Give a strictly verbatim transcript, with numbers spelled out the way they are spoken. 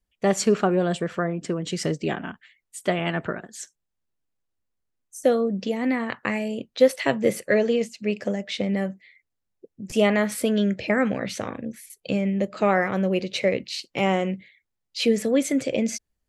That's who Fabiola is referring to when she says Diana. It's Diana Perez. So Diana, I just have this earliest recollection of Diana singing Paramore songs in the car on the way to church. And she was always into instruments.